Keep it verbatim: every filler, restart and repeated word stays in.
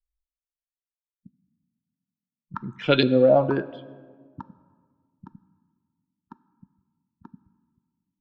Cutting around it.